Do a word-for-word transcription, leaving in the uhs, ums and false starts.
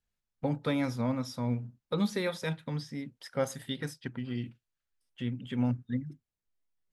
Montanhas-zonas são. Eu não sei ao certo como se, se classifica esse tipo de, de, de montanha.